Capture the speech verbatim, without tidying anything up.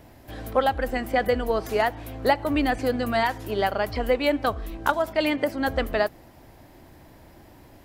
Por la presencia de nubosidad, la combinación de humedad y las rachas de viento. Aguascalientes, una temperatura